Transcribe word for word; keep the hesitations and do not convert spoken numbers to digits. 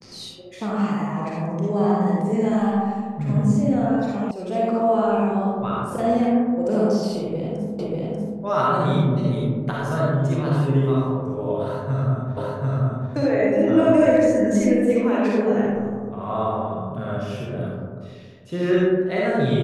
上海啊、成都啊、南京啊、重庆啊、长九寨沟啊，然后哇三亚我都有去一遍，一遍。哇，那你那你打算你计划去的地方好多哦。对，就是都没有一个详细的计划出来的。哦，嗯，是的。其实，哎，那你